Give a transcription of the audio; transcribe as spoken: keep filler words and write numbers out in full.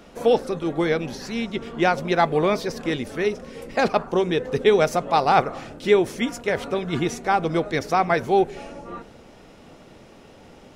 Força do goiano Cid e as mirabolâncias que ele fez, ela prometeu essa palavra que eu fiz questão de riscar do meu pensar, mas vou